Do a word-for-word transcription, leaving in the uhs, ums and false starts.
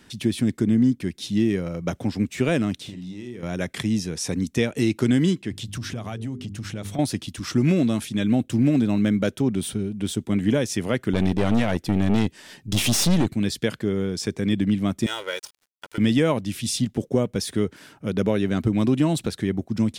situation économique qui est euh, bah, conjoncturelle, hein, qui est liée à la crise sanitaire et économique, qui touche la radio, qui touche la France et qui touche le monde. Hein. Finalement, tout le monde est dans le même bateau de ce, de ce point de vue-là. Et c'est vrai que l'année dernière a été une année difficile et qu'on espère que cette année deux mille vingt et un va être un peu meilleur. Difficile, pourquoi ? Parce que euh, d'abord, il y avait un peu moins d'audience, parce qu'il y a beaucoup de gens qui